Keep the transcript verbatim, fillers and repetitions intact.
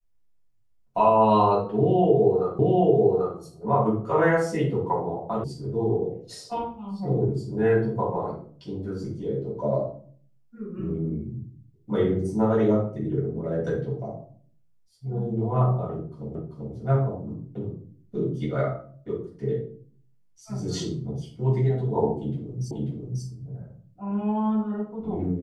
ああ、どうな、どうなんですかね。まあ、物価が安いとかもあるんですけど、うん、うん、そうですね。とか、まあ、近所付き合いとか、うん、ううん。ん。まあ、いろいろつながりがあっていろいろもらえたりとか、そういうのはあるかも、かもしれない。なんか、うん空気が良くて、うん、うん。涼しい。まあ、気候的なところが大きいと思います。いいと思いますけどね。ああ、なるほうど。